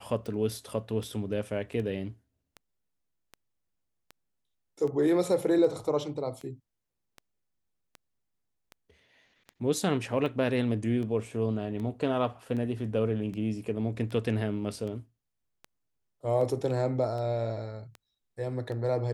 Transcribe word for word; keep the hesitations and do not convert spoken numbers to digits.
خط الوسط، خط وسط مدافع كده يعني. طب وايه مثلا الفريق اللي هتختار عشان تلعب فيه؟ بص انا مش هقولك بقى ريال مدريد وبرشلونة، يعني ممكن العب في نادي في الدوري الانجليزي كده، ممكن توتنهام مثلا. اه توتنهام بقى، ايام ما كان بيلعب